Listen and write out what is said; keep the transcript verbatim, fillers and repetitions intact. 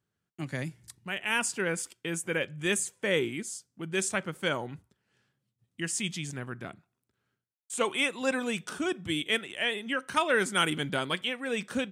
Okay. My asterisk is that at this phase, with this type of film, your C G's never done. So it literally could be, and, and your color is not even done. Like, it really could